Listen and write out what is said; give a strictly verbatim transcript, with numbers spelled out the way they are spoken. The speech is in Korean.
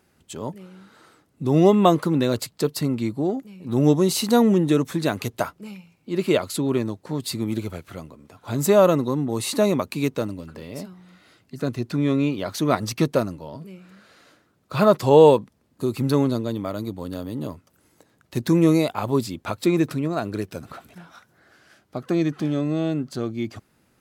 죠. 네. 농업만큼 내가 직접 챙기고 네. 농업은 시장 문제로 풀지 않겠다. 네. 이렇게 약속을 해놓고 지금 이렇게 발표를 한 겁니다. 관세하라는 건 뭐 시장에 맡기겠다는 건데 그렇죠. 일단 대통령이 약속을 안 지켰다는 거. 네. 하나 더 그 김성훈 장관이 말한 게 뭐냐면요. 대통령의 아버지 박정희 대통령은 안 그랬다는 겁니다. 박정희 대통령은 저기